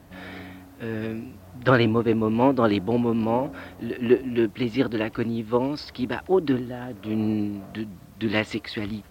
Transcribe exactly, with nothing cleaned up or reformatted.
Heu, dans les mauvais moments, dans les bons moments, le le le plaisir de la connivence qui va au-delà d'une de de la sexualité.